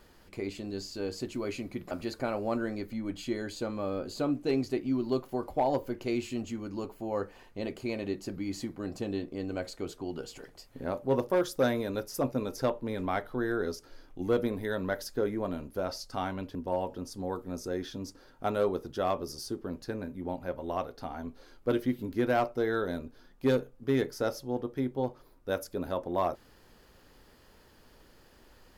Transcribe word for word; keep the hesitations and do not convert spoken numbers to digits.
This uh, situation could. I'm just kind of wondering if you would share some uh, some things that you would look for, qualifications you would look for in a candidate to be superintendent in the Mexico School District. Yeah. Well, the first thing, and it's something that's helped me in my career, is living here in Mexico. You want to invest time into involved in some organizations. I know with the job as a superintendent, you won't have a lot of time, but if you can get out there and get be accessible to people, that's going to help a lot.